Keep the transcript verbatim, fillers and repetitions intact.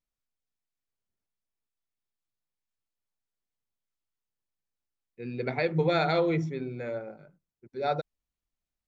اللي بحبه بقى قوي في ال- في البتاع ده،